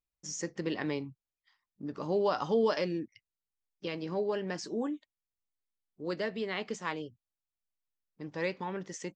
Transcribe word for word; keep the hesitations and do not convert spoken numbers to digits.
الست بالامان. بيبقى هو هو ال يعني هو المسؤول، وده بينعكس عليه من طريقة معاملة الست